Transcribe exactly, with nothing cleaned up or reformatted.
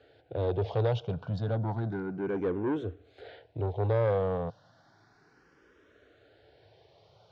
euh, de freinage qui est le plus élaboré de, de la gamme Luz. Donc on a un